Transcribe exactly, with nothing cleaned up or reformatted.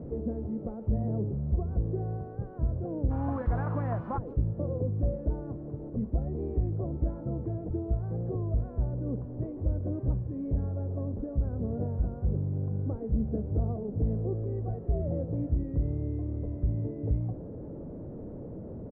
Seja de papel, passando. E a galera conhece, vai. Ou será que vai me encontrar no canto acuado enquanto passeava com seu namorado? Mas isso é só o tempo que vai decidir.